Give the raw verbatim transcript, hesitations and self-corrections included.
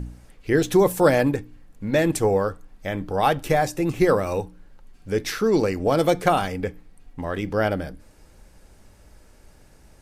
Here's to a friend, mentor, and broadcasting hero, the truly one-of-a-kind Marty Brennaman.